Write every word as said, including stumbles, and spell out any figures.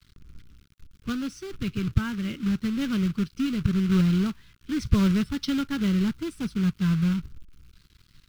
Quando seppe che il padre lo attendeva nel cortile per un duello, rispose facendo cadere la testa sulla tavola.